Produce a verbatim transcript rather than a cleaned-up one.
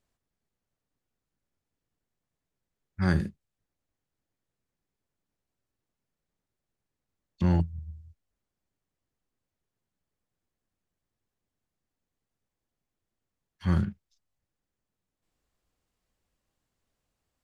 はい。うん。はい。